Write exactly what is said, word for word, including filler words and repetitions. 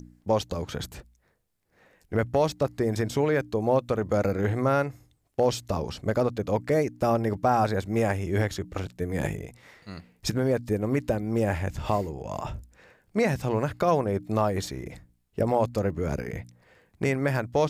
postauksesta. Niin me postattiin siinä suljettuun moottoripyöräryhmään postaus. Me katsottiin, että okei, tää on niinku pääasiassa miehiä, yhdeksänkymmentä prosenttia miehiä. Mm. Sitten me miettii, no mitä miehet haluaa. Miehet haluaa nähdä kauniita naisia ja moottoripyöriä. Niin mehän